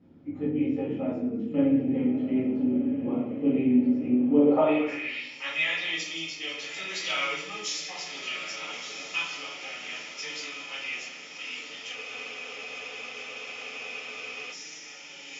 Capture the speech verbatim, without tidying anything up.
It could be socializing with friends again to be able to work fully and to see work colleagues. And the idea is for you to be able to fill this diary as much as possible during this time, so that after lockdown you have tips and ideas that you can enjoy.